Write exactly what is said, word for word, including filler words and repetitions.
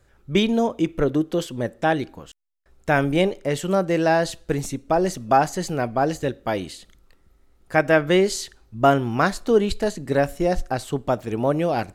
Vino y productos metálicos. También es una de las principales bases navales del país. Cada vez van más turistas gracias a su patrimonio artístico.